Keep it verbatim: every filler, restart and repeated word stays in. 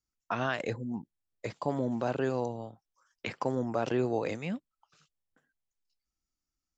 Ah, es un, es como un barrio, es como un barrio bohemio.